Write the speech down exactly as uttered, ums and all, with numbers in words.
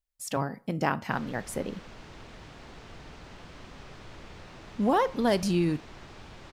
store in downtown New York City. What led you